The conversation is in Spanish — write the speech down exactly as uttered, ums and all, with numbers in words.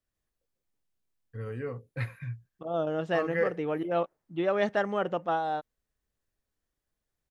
creo yo. No, no sé, no importa. Aunque, Igual yo, yo ya voy a estar muerto para